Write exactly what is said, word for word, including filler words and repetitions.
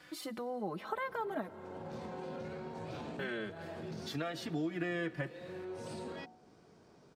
씨도 혈액암을 알... 네, 지난 십오일에 배...